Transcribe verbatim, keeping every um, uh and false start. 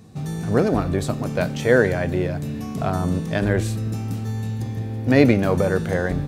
I really want to do something with that cherry idea, um, and there's maybe no better pairing